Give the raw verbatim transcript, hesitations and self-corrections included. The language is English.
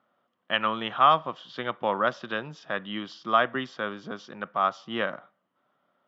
and only half of Singapore residents had used library services in the past year.